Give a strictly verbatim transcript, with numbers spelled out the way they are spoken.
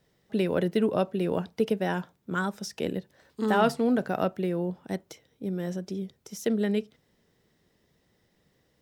oplever det, det du oplever, det kan være meget forskelligt. Mm. Der er også nogen, der kan opleve, at jamen, altså, de, de simpelthen ikke